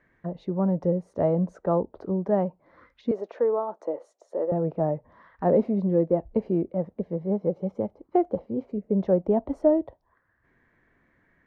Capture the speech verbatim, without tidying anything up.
Uh, she wanted to stay and sculpt all day. She's a true artist, so there we go. Um, if you've enjoyed the if you if if if if if if if, if, if you've enjoyed the episode,